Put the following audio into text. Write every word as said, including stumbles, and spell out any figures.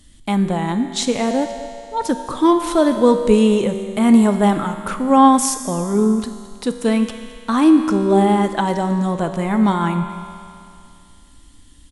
And then she added, "What a comfort it will be if any of them are cross or rude, to think, I'm glad I don't know that they're mine."